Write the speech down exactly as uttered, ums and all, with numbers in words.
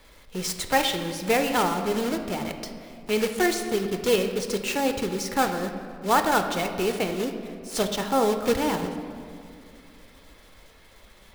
His expression was very odd when he looked at it, and the first thing he did was to try to discover what object, if any, such a hole could have.